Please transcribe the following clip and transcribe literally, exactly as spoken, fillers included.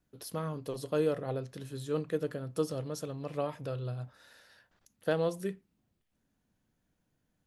بتسمعها وانت صغير على التلفزيون كده، كانت تظهر مثلا مرة واحدة ولا؟ فاهم قصدي؟